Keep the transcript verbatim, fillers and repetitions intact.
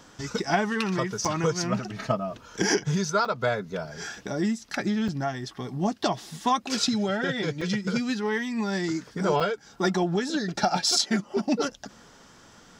Everyone made fun of him. Be cut out. He's not a bad guy. Uh, he's he's just nice, but what the fuck was he wearing? Did you, he was wearing like you know what, like a wizard costume.